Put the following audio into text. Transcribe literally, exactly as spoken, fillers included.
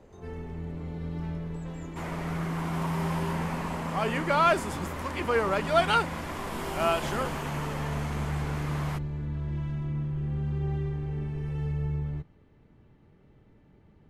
Are you guys looking for your regulator? Uh, sure.